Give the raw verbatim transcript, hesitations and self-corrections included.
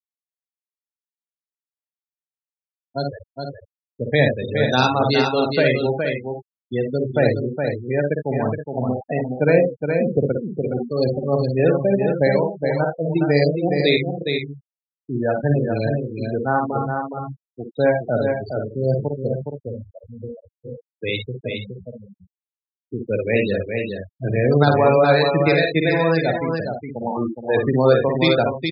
Okay, okay. Fíjate, yo nada más viendo el Facebook, Facebook, viendo el Facebook, Facebook, fíjate cómo, como entré, entré, te pregunto de eso, no me dio el Facebook, veo, veo un video, un video, y ya se le da, y yo nada más, nada más, usted, a ver, a ver, por qué, por qué, Facebook, Facebook, súper bella, bella, tener una guarda, tiene, tiene como de gatita, como decimos de cortita,